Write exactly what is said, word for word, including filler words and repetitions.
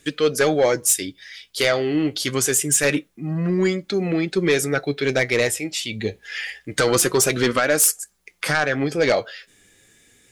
de todos é o Odyssey, que é um que você se insere muito, muito mesmo na cultura da Grécia Antiga. Então você consegue ver várias... Cara, é muito legal.